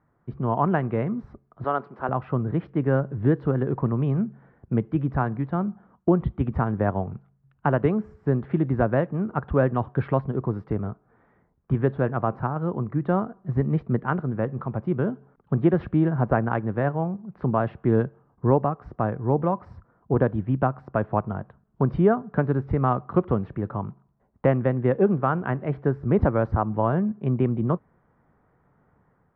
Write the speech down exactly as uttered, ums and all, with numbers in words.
Nicht nur Online-Games, sondern zum Teil auch schon richtige virtuelle Ökonomien mit digitalen Gütern und digitalen Währungen. Allerdings sind viele dieser Welten aktuell noch geschlossene Ökosysteme. Die virtuellen Avatare und Güter sind nicht mit anderen Welten kompatibel und jedes Spiel hat seine eigene Währung, zum Beispiel Robux bei Roblox oder die V-Bucks bei Fortnite. Und hier könnte das Thema Krypto ins Spiel kommen. Denn wenn wir irgendwann ein echtes Metaverse haben wollen, in dem die Nutzer